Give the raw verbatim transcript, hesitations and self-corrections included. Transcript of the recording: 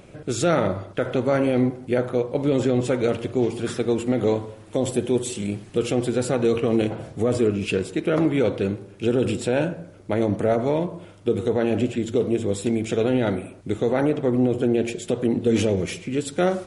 za traktowaniem jako obowiązującego artykułu czterdziestego ósmego Konstytucji dotyczącej zasady ochrony władzy rodzicielskiej, która mówi o tym, że rodzice mają prawo do wychowania dzieci zgodnie z własnymi przekonaniami. Wychowanie to powinno uwzględniać stopień dojrzałości dziecka